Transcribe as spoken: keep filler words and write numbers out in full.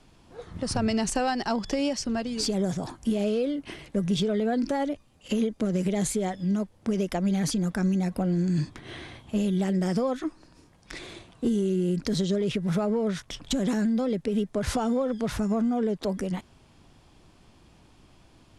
¿Los amenazaban a usted y a su marido? Sí, a los dos. Y a él lo quisieron levantar. Él, por desgracia, no puede caminar, sino camina con el andador. Y entonces yo le dije, por favor, llorando, le pedí, por favor, por favor, no lo toquen.